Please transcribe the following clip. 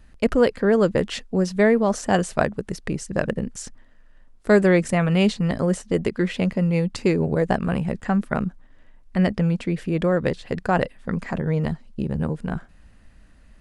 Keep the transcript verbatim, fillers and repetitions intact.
Ippolit Kirillovich was very well satisfied with this piece of evidence. Further examination elicited that Grushenka knew, too, where that money had come from, and that Dmitry Fyodorovich had got it from Katerina Ivanovna.